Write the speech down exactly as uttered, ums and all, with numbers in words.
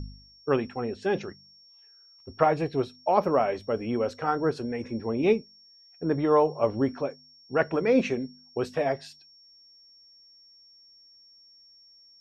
early twentieth century. The project was authorized by the U S Congress in nineteen twenty-eight, and the Bureau of Recla- Reclamation was tasked